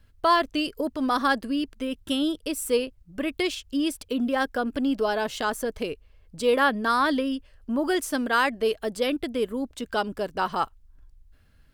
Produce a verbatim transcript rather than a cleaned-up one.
भारती उपमहाद्वीप दे केईं हिस्से ब्रिटिश ईस्ट इंडिया कंपनी द्वारा शासत हे, जेह्‌ड़ा नांऽ लेई मुगल सम्राट दे अजैंट दे रूप च कम्म करदा हा।